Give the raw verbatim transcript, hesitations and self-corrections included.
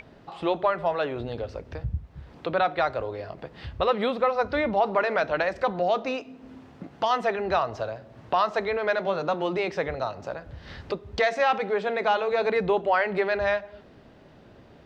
आप slope point formula use नहीं कर सकते, तो फिर आप क्या करोगे यहाँ पे? मतलब यूज कर सकते हो, ये बहुत बड़े मेथड है, इसका बहुत ही पाँच सेकंड का आंसर है, पाँच सेकंड में मैंने बहुत ज्यादा बोल दिया, एक सेकंड का आंसर है। तो कैसे आप इक्वेशन निकालोगे? अगर ये दो पॉइंट गिवन है